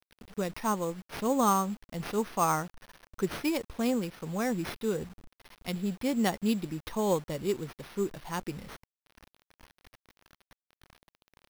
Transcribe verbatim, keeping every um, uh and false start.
who had traveled so long and so far, could see it plainly from where he stood, and he did not need to be told that it was the fruit of happiness.